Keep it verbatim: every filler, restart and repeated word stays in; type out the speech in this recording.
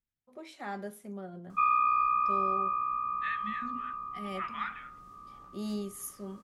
Puxada a semana. Tô, É mesmo, é? No é, tô- trabalho? isso.